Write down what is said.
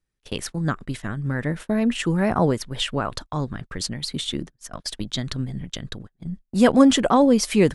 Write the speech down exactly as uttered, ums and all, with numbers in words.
Case will not be found murder, for I am sure I always wish well to all my prisoners who shew themselves to be gentlemen or gentlewomen. Yet one should always fear the